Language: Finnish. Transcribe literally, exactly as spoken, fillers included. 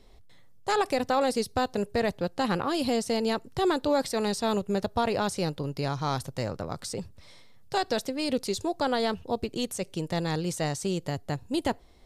Tällä kertaa olen siis päättänyt perehtyä tähän aiheeseen ja tämän tueksi olen saanut meiltä pari asiantuntijaa haastateltavaksi. Toivottavasti viihdyt siis mukana ja opit itsekin tänään lisää siitä, että mitä